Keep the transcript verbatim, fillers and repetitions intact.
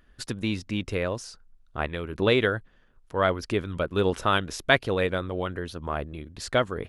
Most of these details I noted later, for I was given but little time to speculate on the wonders of my new discovery.